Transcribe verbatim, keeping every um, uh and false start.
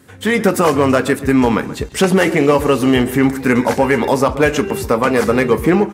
Czyli to, co oglądacie w tym momencie. Przez making of rozumiem film, w którym opowiem o zapleczu powstawania danego filmu